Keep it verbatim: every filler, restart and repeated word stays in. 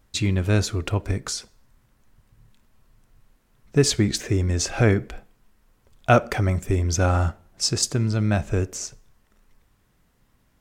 universal topics. This week's theme is hope. Upcoming themes are systems and methods.